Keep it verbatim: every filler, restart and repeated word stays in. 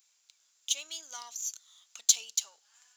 Jamie loves potato.